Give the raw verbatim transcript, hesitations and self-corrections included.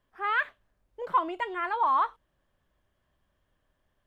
ฮะมึงของมีแต่งงานแล้วเหรอ